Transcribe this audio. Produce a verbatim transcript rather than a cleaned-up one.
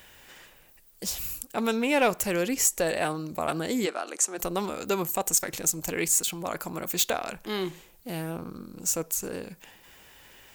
ja, men mer av terrorister än bara naiva liksom, utan de, de uppfattas verkligen som terrorister som bara kommer och förstör. Mm. Um, så att